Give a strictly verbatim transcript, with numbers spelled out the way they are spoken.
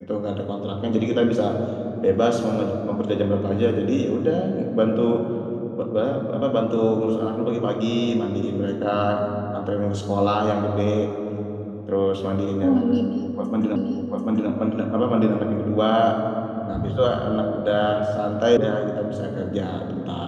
Itu nggak ada kontraknya, jadi kita bisa bebas mau nge mau kerja jam berapa aja. Jadi ya udah bantu ba ba apa, bantu ngurus anak dulu pagi-pagi, mandiin mereka, anterin ke sekolah yang gede, terus mandiin yang Oh, iya. buat mandiin buat mandiin mandiin apa, mandiin anak yang kedua. Nah, habis itu anak udah santai, udah kita bisa kerja bentar.